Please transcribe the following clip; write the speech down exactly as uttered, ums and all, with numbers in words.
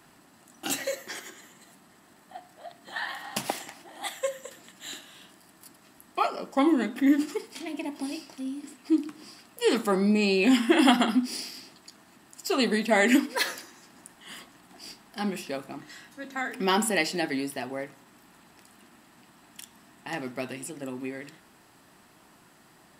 What? Come on, Can I get a bite, please? These are for me. Silly retard. I'm just joking. Retard. Mom said I should never use that word. I have a brother. He's a little weird.